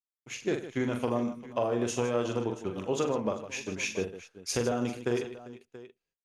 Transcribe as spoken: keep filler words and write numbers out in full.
İşte köyüne falan aile soy ağacına bakıyordun. O zaman bakmıştım işte. Selanik'te